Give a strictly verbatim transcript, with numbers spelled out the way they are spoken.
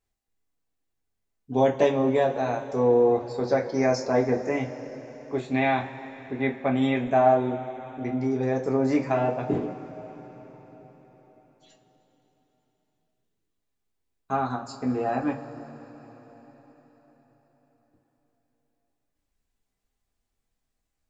बहुत टाइम हो गया था तो सोचा कि आज ट्राई करते हैं कुछ नया, क्योंकि पनीर दाल भिंडी वगैरह तो रोज ही खा रहा था। हाँ हाँ, चिकन ले आया मैं।